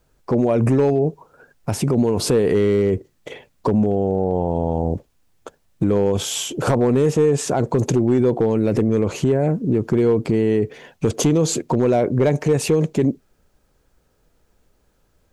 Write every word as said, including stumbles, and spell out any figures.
como al globo, así como, no sé, eh, como los japoneses han contribuido con la tecnología, yo creo que los chinos, como la gran creación que